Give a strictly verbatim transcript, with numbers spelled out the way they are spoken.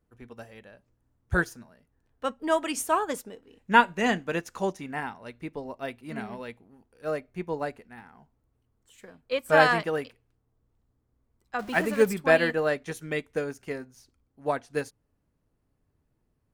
for people to hate it. Personally. But nobody saw this movie. Not then, but it's culty now. Like people like, you know, mm-hmm. like like people like it now. It's true. It's But uh, I think it, like uh, I think it would be twentieth better to like just make those kids watch this